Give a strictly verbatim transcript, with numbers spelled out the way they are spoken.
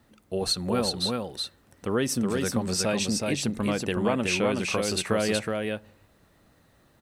Orson Welles. Orson Welles. The reason, the for, reason the conversation for the conversation is to promote is to their run of shows, shows across Australia, Australia